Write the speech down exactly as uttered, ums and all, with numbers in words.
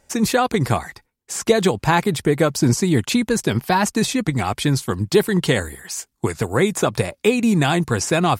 and shopping cart. Schedule package pickups and see your cheapest and fastest shipping options from different carriers. With rates up to eighty-nine percent off